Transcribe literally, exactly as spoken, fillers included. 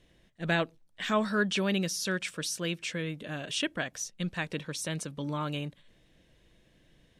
about how her joining a search for slave trade uh, shipwrecks impacted her sense of belonging.